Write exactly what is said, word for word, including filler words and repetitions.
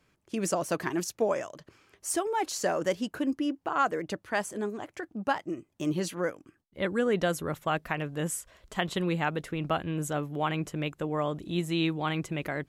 He was also kind of spoiled. So much so that he couldn't be bothered to press an electric button in his room. It really does reflect kind of this tension we have between buttons of wanting to make the world easy, wanting to make our